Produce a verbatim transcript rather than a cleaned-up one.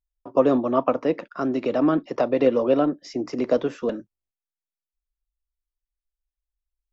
Napoleon Bonapartek handik eraman eta bere logelan zintzilikatu zuen.